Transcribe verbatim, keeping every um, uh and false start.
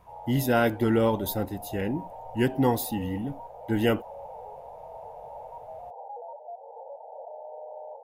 Isaac Delort de Saint-Étienne, lieutenant civil, devient